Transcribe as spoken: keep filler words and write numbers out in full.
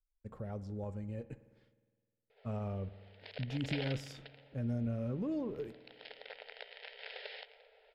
The crowd's loving it. Uh, G T S, and then a little...